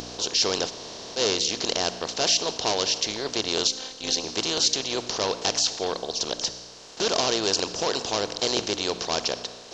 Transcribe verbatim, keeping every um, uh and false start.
showing the ways you can add professional polish to your videos using Video Studio Pro X four Ultimate. Good audio is an important part of any video project.